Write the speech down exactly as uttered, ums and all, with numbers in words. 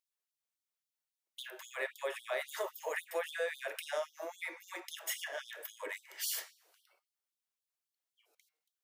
Al pobre pollo, ay no, pobre pollo debe haber quedado muy, muy pateado, el pobre.